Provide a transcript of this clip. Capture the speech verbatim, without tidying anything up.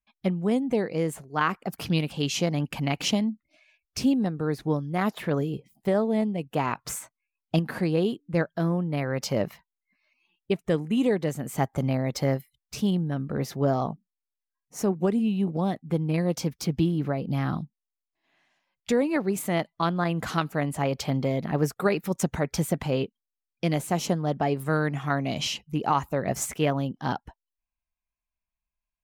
And when there is lack of communication and connection, team members will naturally fill in the gaps and create their own narrative. If the leader doesn't set the narrative, team members will. So what do you want the narrative to be right now? During a recent online conference I attended, I was grateful to participate in a session led by Verne Harnish, the author of Scaling Up.